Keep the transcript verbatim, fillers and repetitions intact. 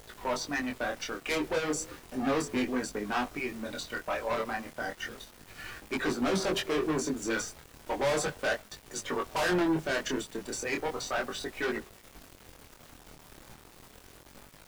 to cross-manufacturer gateways, and those gateways may not be administered by auto manufacturers. Because no such gateways exist, the law's effect is to require manufacturers to disable the cybersecurity